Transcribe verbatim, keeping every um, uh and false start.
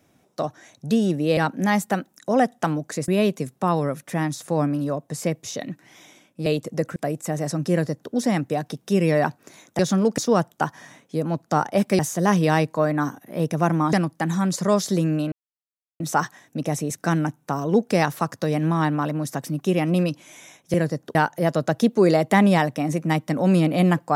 Divi ja näistä olettamuksista Creative Power of Transforming Your Perception. The itse asiassa on kirjoitettu useampiakin kirjoja, jos on lukenut suotta, mutta ehkä tässä lähiaikoina, eikä varmaan lukenut tämän Hans Roslingin, mikä siis kannattaa lukea, Faktojen maailma oli muistaakseni kirjan nimi, kirjoitettu ja, ja tota, kipuilee tämän jälkeen sitten näiden omien ennakkoa